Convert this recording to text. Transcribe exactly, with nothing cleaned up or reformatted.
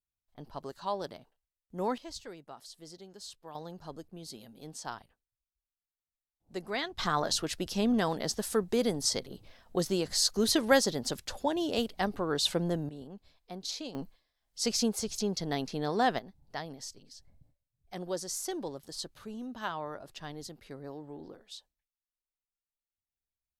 and public holiday, nor history buffs visiting the sprawling public museum inside. The Grand Palace, which became known as the Forbidden City, was the exclusive residence of twenty-eight emperors from the Ming and Qing sixteen sixteen to nineteen eleven dynasties, and was a symbol of the supreme power of China's imperial rulers.